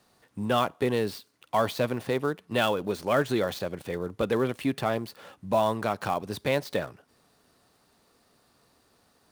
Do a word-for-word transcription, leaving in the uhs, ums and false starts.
not been as R seven favored. Now, it was largely R seven favored, but there was a few times Bong got caught with his pants down.